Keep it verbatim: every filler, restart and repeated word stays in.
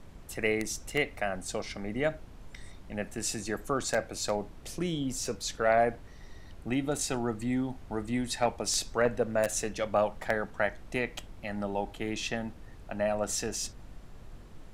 today's tick on social media. And if this is your first episode, please subscribe. Leave us a review. Reviews help us spread the message about chiropractic and the location analysis